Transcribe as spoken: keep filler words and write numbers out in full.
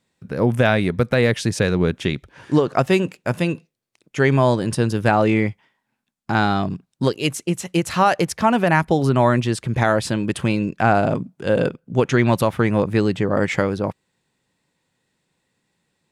or value, but they actually say the word cheap. Look, I think I think Dreamworld in terms of value, um, look, it's it's it's hard. It's kind of an apples and oranges comparison between uh, uh, what Dreamworld's offering or what Village Roadshow is offering.